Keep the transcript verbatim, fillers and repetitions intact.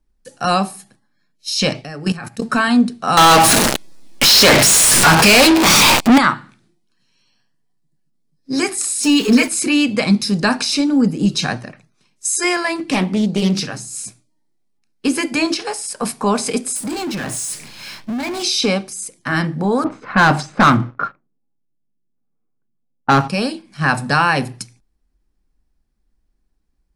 of ship. Uh, we have two kind of ships. Okay. Now, let's see. Let's read the introduction with each other. Sailing can be dangerous. Is it dangerous? Of course, it's dangerous. Many ships and boats have sunk. Okay, have dived.